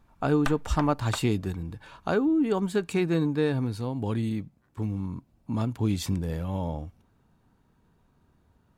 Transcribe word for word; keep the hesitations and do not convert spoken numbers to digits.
아유 저 파마 다시 해야 되는데 아유 염색해야 되는데 하면서 머리 부분만 보이신대요.